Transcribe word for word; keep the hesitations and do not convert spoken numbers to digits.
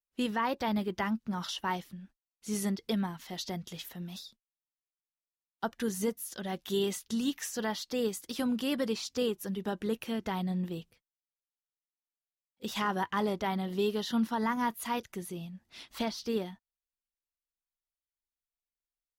Wie weit deine Gedanken auch schweifen, sie sind immer verständlich für mich. Ob du sitzt oder gehst, liegst oder stehst, ich umgebe dich stets und überblicke deinen Weg. Ich habe alle deine Wege schon vor langer Zeit gesehen, verstehe.